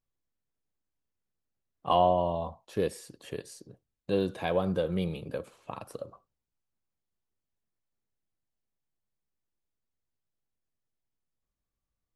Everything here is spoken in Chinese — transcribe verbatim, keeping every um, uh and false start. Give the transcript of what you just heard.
哦，确实确实，这是台湾的命名的法则嘛。